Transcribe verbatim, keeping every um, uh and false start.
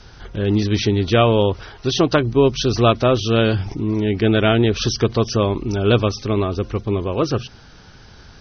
nic by się nie działo. Zresztą tak było przez lata, że generalnie wszystko to, co lewa strona zaproponowała, zawsze